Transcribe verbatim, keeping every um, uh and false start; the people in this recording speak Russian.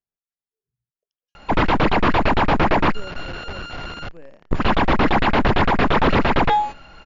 Б.